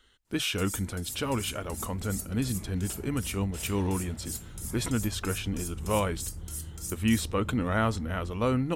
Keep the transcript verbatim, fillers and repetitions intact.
This show contains childish adult content and is intended for immature, mature audiences. Listener discretion is advised. The views spoken are ours and ours alone, not